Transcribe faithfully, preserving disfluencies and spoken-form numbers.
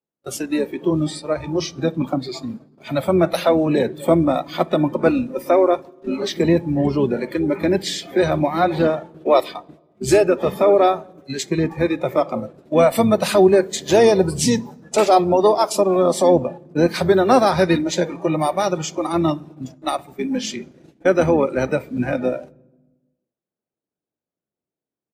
الاقتصادية في تونس راهي مش بدات من خمس سنين. احنا فما تحولات، فما حتى من قبل الثورة الإشكاليات موجودة لكن ما كانتش فيها معالجة واضحة. زادت الثورة الإشكاليات هذه تفاقمت وفما تحولات جاية اللي بتزيد تجعل الموضوع أكثر صعوبة. لذلك حبينا نضع هذه المشاكل كلها مع بعض باش يكون عندنا نعرفوا فين ماشيين. هذا هو الهدف من هذا